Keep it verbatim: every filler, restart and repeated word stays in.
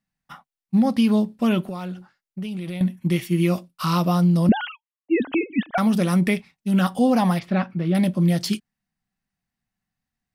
motivo por el cual Dingliren decidió abandonar. Y es que estamos delante de una obra maestra de Jan Nepomniachtchi